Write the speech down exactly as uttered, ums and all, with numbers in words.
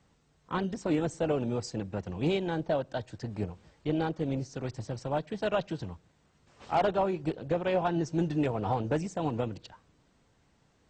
አንድ ሰው የመሰለውን የሚወስንበት ነው ይሄ እናንተ ያወጣችሁት ህግ ነው የናንተ ሚኒስትሮች ተሰብስባችሁ የሰራችሁት ነው አረጋዊ ገብረ ዮሐንስ ምንድነው የሆነ አሁን በዚህ ሰሞን በምርጫ